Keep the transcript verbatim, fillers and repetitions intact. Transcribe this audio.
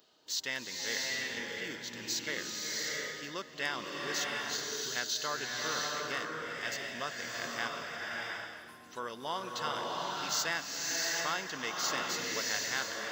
Standing there, confused and scared, he looked down at Whiskers, who had started purring again, as if nothing had happened. For a long time, he sat there, trying to make sense of what had happened.